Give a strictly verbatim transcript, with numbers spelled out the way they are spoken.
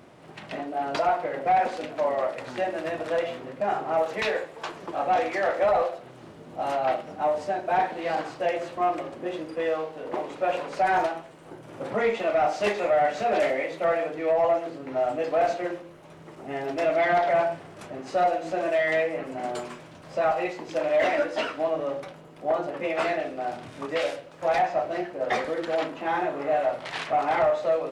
and uh, Doctor Patterson for extending the invitation to come. I was here about a year ago. Uh, I was sent back to the United States from the mission field to, on a special assignment to preach in about six of our seminaries, starting with New Orleans and uh, Midwestern, and in Mid-America, and Southern Seminary, and uh, Southeastern Seminary. And this is one of the ones that came in, and uh, we did a class, I think, uh, the group going to China. We had a, about an hour or so with